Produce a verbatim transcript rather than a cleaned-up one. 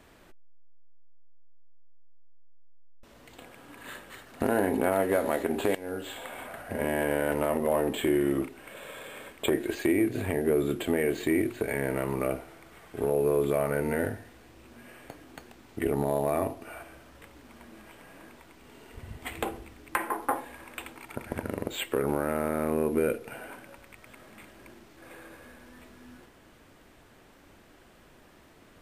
Alright, now I got my containers, and I'm going to take the seeds. Here goes the tomato seeds, and I'm going to roll those on in there, get them all out. And I'll spread them around a little bit.